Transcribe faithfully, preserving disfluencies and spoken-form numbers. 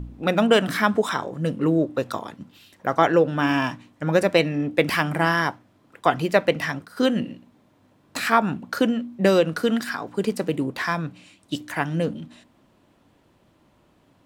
มันต้องเดินข้ามภูเขาหนึ่งลูกไปก่อนแล้วก็ลงมาแล้วมันก็จะเป็นเป็นทางราบก่อนที่จะเป็นทางขึ้นถ้ำขึ้นเดินขึ้นเขาเพื่อที่จะไปดูถ้ำอีกครั้งหนึ่ง